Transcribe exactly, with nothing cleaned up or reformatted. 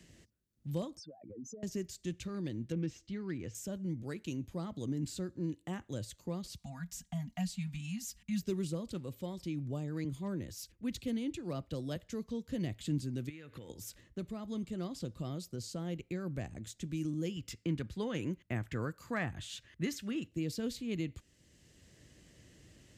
Volkswagen says it's determined the mysterious sudden braking problem in certain Atlas Cross Sports and S U Vs is the result of a faulty wiring harness, which can interrupt electrical connections in the vehicles. The problem can also cause the side airbags to be late in deploying after a crash. This week, the Associated